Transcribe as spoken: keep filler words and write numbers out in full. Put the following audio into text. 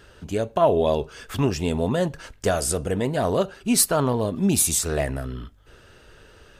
Тя Пауъл. В нужния момент тя забременяла и станала мисис Ленън.